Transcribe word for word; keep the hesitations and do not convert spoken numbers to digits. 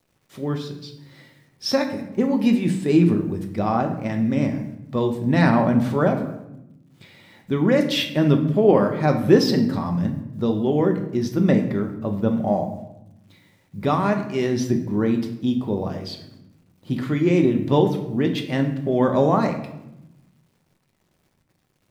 forces. Second, it will give you favor with God and man, both now and forever. The rich and the poor have this in common: the Lord is the maker of them all. God is the great equalizer. He created both rich and poor alike.